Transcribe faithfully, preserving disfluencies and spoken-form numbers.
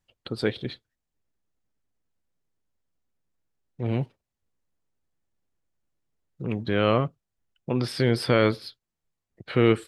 tatsächlich. Mhm. Und ja. Und deswegen ist halt für